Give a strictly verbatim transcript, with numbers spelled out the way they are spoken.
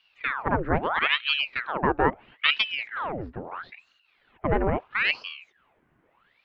And then when